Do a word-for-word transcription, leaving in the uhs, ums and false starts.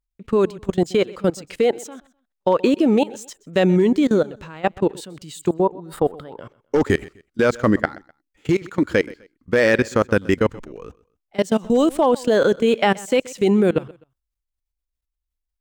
på de potentielle konsekvenser, og ikke mindst, hvad myndighederne peger på som de store udfordringer. Okay, lad os komme i gang. Helt konkret, hvad er det så, der ligger på bordet? Altså hovedforslaget, det er seks vindmøller.